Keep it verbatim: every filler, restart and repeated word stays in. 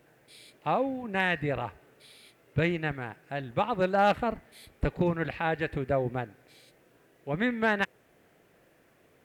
أو نادرة، بينما البعض الآخر تكون الحاجة دوما. ومما